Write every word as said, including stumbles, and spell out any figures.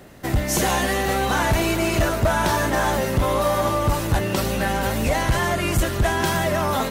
Sana naman ay nilabanan mo. Anong nangyari sa tayo?